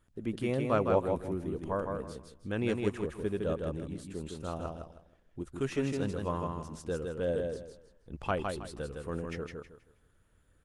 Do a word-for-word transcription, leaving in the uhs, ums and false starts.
They began by walking through the apartments, many of which were fitted up in the Eastern style, with cushions and divans instead of beds, and pipes instead of furniture.